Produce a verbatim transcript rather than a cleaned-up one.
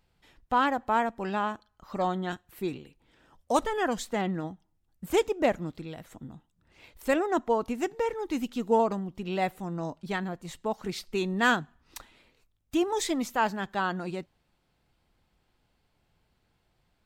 πάρα πάρα πολλά χρόνια φίλοι. Όταν αρρωσταίνω, δεν την παίρνω τηλέφωνο. Θέλω να πω ότι δεν παίρνω τη δικηγόρο μου τηλέφωνο για να της πω «Χριστίνα, τι μου συνιστάς να κάνω?» γιατί